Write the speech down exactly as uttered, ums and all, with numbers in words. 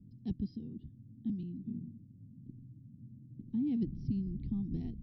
episode. I mean, I haven't seen combat